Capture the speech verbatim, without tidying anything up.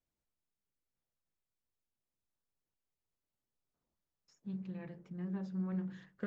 Sí, claro, tienes razón. Bueno,